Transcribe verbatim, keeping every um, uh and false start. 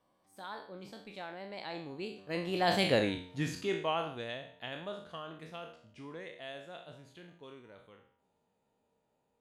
साल उन्नीस सौ पचानवे में आई मूवी रंगीला से करी, जिसके बाद वह अहमद खान के साथ जुड़े एज अ असिस्टेंट कोरियोग्राफर।